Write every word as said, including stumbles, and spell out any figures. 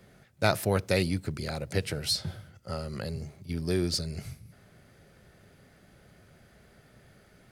that fourth day you could be out of pitchers, um, and you lose. And